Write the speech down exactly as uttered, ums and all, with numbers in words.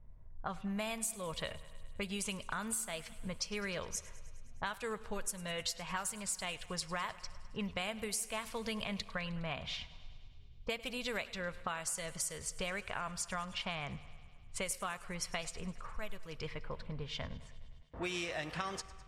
of manslaughter for using unsafe materials. After reports emerged, the housing estate was wrapped in bamboo scaffolding and green mesh. Deputy Director of Fire Services, Derek Armstrong Chan, says fire crews faced incredibly difficult conditions. We encountered